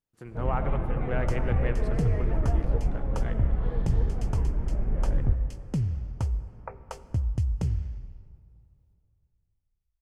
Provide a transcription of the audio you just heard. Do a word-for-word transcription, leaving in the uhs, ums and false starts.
ان هو عجبك وجايب لك باقي المسلسل كله في الريلز وبتاع. عادي.